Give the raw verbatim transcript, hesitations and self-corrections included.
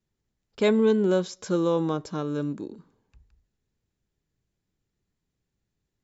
Camren loves Telur Mata Lembu